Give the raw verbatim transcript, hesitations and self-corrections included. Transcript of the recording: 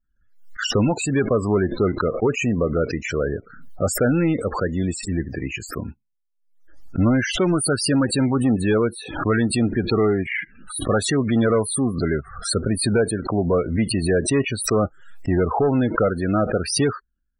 что мог себе позволить только очень богатый человек. Остальные обходились электричеством. «Ну и что мы со всем этим будем делать, Валентин Петрович?» — спросил генерал Суздалев, сопредседатель клуба «Витязи Отечества» и верховный координатор всех